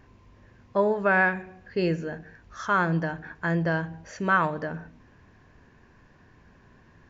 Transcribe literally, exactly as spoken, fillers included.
over his hand and smiled.